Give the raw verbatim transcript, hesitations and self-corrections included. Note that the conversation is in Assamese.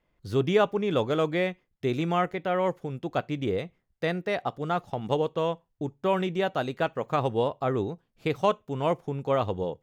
যদি আপুনি লগে লগে টেলিমাৰ্কেটাৰৰ ফোনটো কাটি দিয়ে, তেন্তে আপোনাক সম্ভৱতঃ উত্তৰ নিদিয়া তালিকাত ৰখা হ'ব আৰু শেষত পুনৰ ফোন কৰা হ'ব।